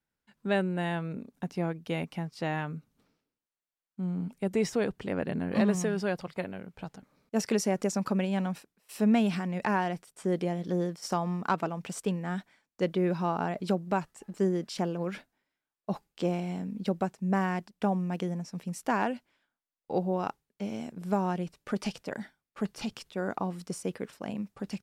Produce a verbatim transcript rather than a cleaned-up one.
Men eh, att jag eh, kanske... Mm, ja, det är så jag upplever det nu. Mm. Eller så är det så jag tolkar det när du pratar. Jag skulle säga att det som kommer igenom för mig här nu är ett tidigare liv som Avalon-prästinna. Där du har jobbat vid källor. Och eh, jobbat med de magierna som finns där. Och eh, varit protector. Protector of the sacred flame. Protector